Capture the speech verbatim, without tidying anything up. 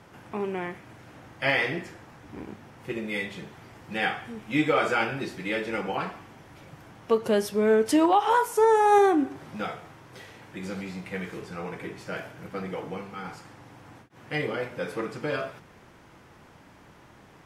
Oh no. And mm. fit in the engine. Now, you guys aren't in this video. Do you know why? Because we're too awesome! No. Because I'm using chemicals and I want to keep you safe. And I've only got one mask. Anyway, that's what it's about.